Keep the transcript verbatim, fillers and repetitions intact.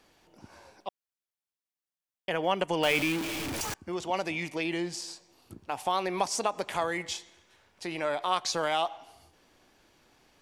and a wonderful lady who was one of the youth leaders. And I finally mustered up the courage to, you know, ask her out.